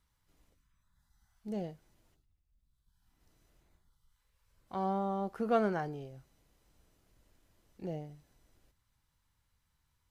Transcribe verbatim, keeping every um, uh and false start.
네. 어, 그거는 아니에요. 네.